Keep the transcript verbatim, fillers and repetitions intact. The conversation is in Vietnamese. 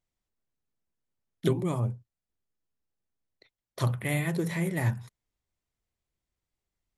Đúng rồi. Thật ra tôi thấy là